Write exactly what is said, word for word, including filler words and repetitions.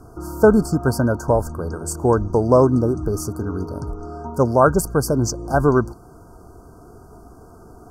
thirty-two percent of twelfth graders scored below NAEP Basic in reading, the largest percentage ever reported.